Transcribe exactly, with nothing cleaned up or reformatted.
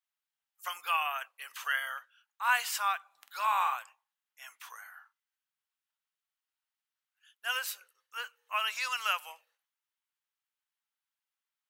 from God in prayer. I sought God in prayer. Now listen, on a human level,